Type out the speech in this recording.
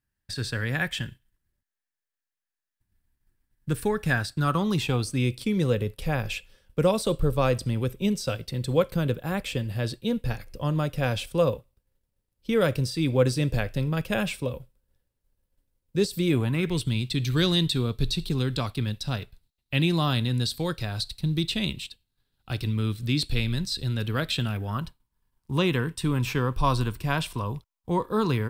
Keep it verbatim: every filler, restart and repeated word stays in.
necessary action. The forecast not only shows the accumulated cash, but also provides me with insight into what kind of action has impact on my cash flow. Here I can see what is impacting my cash flow. This view enables me to drill into a particular document type. Any line in this forecast can be changed. I can move these payments in the direction I want, later to ensure a positive cash flow, or earlier